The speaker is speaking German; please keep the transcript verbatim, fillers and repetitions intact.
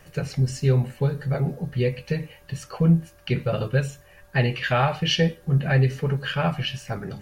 Das Museum Folkwang Objekte des Kunstgewerbes", eine graphische und eine fotografische Sammlung.